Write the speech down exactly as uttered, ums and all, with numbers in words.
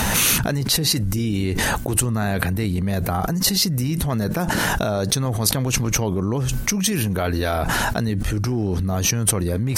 아니 칠십디 구조나야 간데 이메다 아니 칠십디 톤에다 어 저는 호스장 보시고 저걸로 쭉지른 갈이야 아니 뷰루 나션 소리야 믹스